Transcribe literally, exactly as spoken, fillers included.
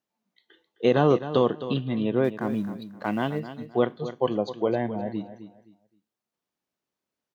Era doctor ingeniero de caminos, canales y puertos por la Escuela de Madrid.